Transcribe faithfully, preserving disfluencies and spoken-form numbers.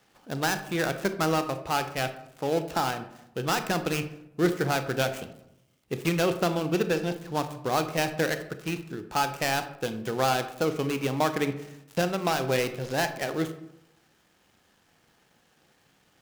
And last year, I took my love of podcasts full time with my company, Rooster Hive Productions. If you know someone with a business who wants to broadcast their expertise through podcasts and derived social media marketing, send them my way to Zach at Rooster.